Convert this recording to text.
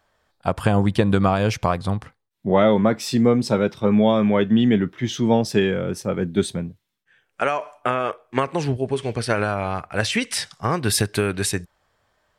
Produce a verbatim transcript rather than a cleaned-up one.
après un week-end de mariage, par exemple? Ouais, au maximum, ça va être un mois, un mois et demi, mais le plus souvent, c'est, euh, ça va être deux semaines. Alors, euh, maintenant, je vous propose qu'on passe à la, à la suite hein, de cette, de cette